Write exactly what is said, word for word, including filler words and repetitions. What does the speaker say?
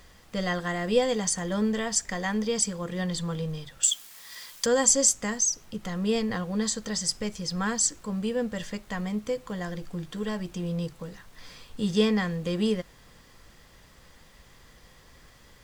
de la algarabía de las alondras, calandrias y gorriones molineros. Todas estas, y también algunas otras especies más, conviven perfectamente con la agricultura vitivinícola y llenan de vida